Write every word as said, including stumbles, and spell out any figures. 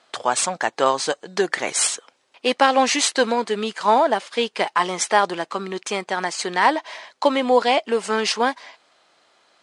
trois cent quatorze de Grèce. Et parlons justement de migrants. L'Afrique, à l'instar de la communauté internationale, commémorait le vingt juin